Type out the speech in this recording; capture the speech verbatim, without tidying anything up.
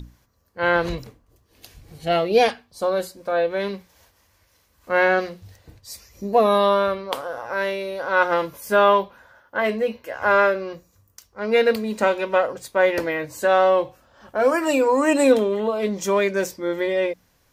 Um, so yeah, so let's dive in. Um, um, I, um, so, I think, um, I'm gonna be talking about Spider-Man. So, I really, really enjoyed this movie.